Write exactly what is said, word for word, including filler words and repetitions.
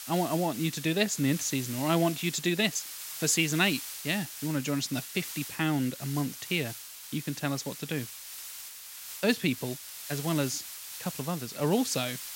I want I want you to do this in the interseason, or I want you to do this for season eight. Yeah, if you want to join us in the fifty pounds a month tier, you can tell us what to do. Those people, as well as a couple of others, are also